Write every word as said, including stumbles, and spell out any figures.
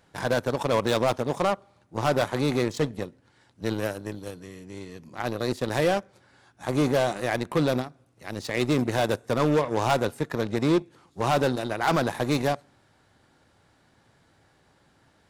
الاتحادات الاخرى والرياضات الاخرى، وهذا حقيقه يسجل لمعالي رئيس الهيئه. حقيقه يعني كلنا يعني سعيدين بهذا التنوع وهذا الفكر الجديد وهذا العمل. حقيقه